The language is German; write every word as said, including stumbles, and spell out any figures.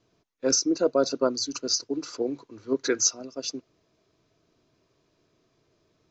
Er ist Mitarbeiter beim Südwestrundfunk und wirkte in zahlreichen